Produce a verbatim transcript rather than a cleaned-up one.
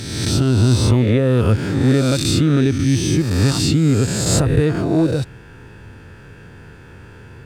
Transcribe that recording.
incendiaire, où les maximes les plus subversives sapaient audacieuses.